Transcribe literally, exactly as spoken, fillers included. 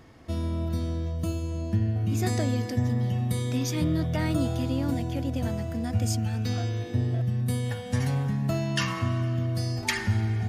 いざという時に電車に乗って会いに行けるような距離ではなくなってしまうのは